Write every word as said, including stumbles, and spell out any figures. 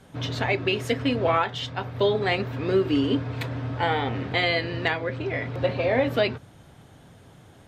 So I basically watched a full-length movie um, and now we're here. The hair is like